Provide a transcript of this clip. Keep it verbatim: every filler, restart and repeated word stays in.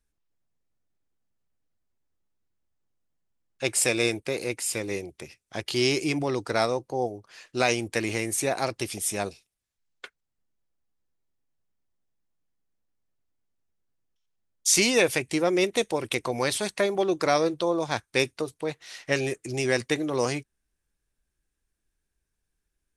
Excelente, excelente. Aquí involucrado con la inteligencia artificial. Sí, efectivamente, porque como eso está involucrado en todos los aspectos, pues el ni- nivel tecnológico